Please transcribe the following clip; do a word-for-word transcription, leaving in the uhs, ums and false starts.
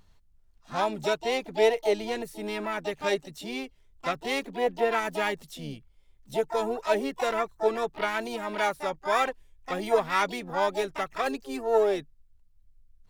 हम जतेक बेर "एलियन" सिनेमा देखैत छी ततेक बेर डेरा जाइत छी जे कहूँ एही तरहक कोनो प्राणी हमरा सब पर कहियो हावी भऽ गेल तखन की होयत।